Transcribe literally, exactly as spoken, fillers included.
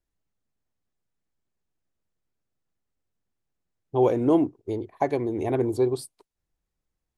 هو النوم يعني حاجه من، يعني انا بالنسبه لي بص،